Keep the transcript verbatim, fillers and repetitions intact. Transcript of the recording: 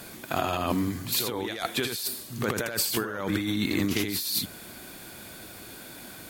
Um, so yeah, just but that's where I'll be in case